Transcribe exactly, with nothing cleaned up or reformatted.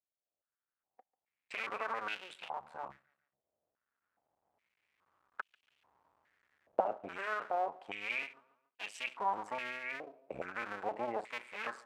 चलिए ठीक है भाई, मैं पूछता हूँ आपसे। आप ये बताओ कि ऐसी कौन सी हिंदी मूवी थी जिसके फेस